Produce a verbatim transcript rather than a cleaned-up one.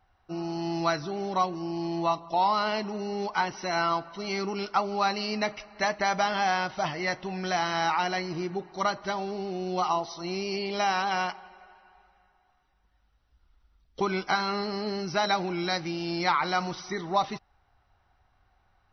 وزورا وقالوا أساطير الأولين اكتتبها فهي تملى عليه بكرة وأصيلا قل أنزله الذي يعلم السر في